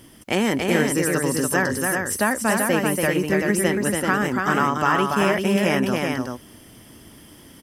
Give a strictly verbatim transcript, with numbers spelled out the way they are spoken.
and irresistible desserts. Start by saving thirty-three percent with Prime on all body care and candle.